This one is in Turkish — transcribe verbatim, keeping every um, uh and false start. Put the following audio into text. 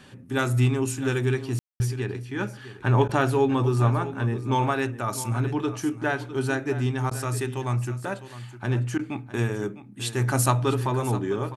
biraz dini usullere göre kesilmesi gerekiyor. Hani o tarz olmadığı zaman hani normal et de aslında. Hani burada Türkler, özellikle dini hassasiyeti olan Türkler, hani Türk e, işte kasapları falan oluyor.